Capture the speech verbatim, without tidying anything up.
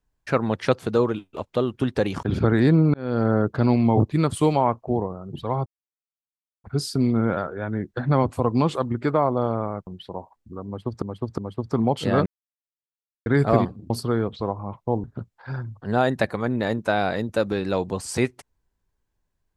عشر ماتشات في دوري الابطال طول تاريخه. الفريقين آه، كانوا موتين نفسهم على الكورة يعني بصراحة. بحس ان آه، يعني احنا ما اتفرجناش قبل كده على بصراحة لما شفت ما شفت ما شفت الماتش ده. يعني كرهت اه المصرية بصراحة خالص. لا، انت كمان انت انت ب... لو بصيت